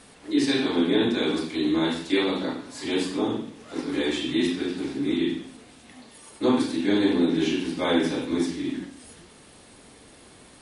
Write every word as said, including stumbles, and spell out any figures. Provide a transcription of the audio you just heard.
И с этого момента воспринимать тело как средство, позволяющее действовать в этом мире. Но постепенно ему надлежит избавиться от мыслей